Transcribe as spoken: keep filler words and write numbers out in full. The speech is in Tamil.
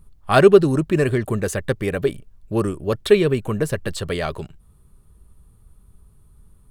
அறுபது உறுப்பினர்கள் கொண்ட சட்டப்பேரவை ஒரு ஒற்றையவை கொண்ட சட்டசபையாகும்.